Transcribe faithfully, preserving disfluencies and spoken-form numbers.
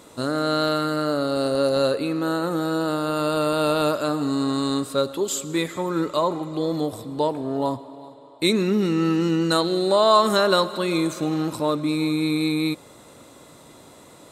ماء فتصبح الأرض مخضرة إن الله لطيف خبير.